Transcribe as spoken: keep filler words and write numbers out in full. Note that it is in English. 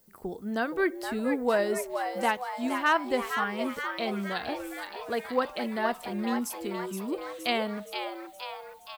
Cool. Number two was that you have defined enough, like what enough means to you, and